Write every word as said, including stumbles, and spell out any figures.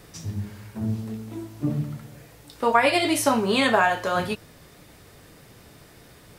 But why are you gonna be so mean about it though? Like you